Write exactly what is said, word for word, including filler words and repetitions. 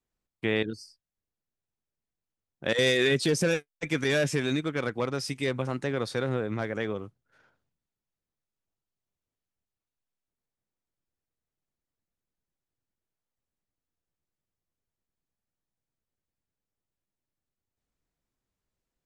Que es- eh, de hecho, ese era el que te iba a decir. El único que recuerdo así que es bastante grosero es McGregor.